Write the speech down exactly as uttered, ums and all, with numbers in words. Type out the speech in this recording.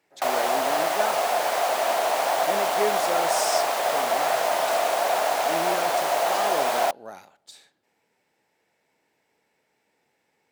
to where we want to go. And it gives us a route, and we are to follow that route.